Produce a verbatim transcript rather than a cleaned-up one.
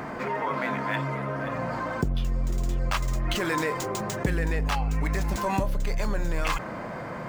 For a minute, man. Killing it, feeling it. We destined for motherfucking Eminem.